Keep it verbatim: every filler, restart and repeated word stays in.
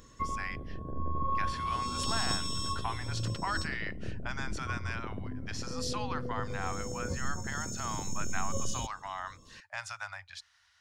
say, guess who owns this land? The Communist Party. And then so then the, this is a solar farm now. It was your parents' home, but now it's a solar farm. And so then they just